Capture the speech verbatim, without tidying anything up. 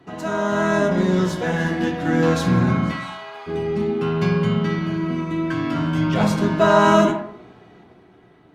Time we'll spend at Christmas just about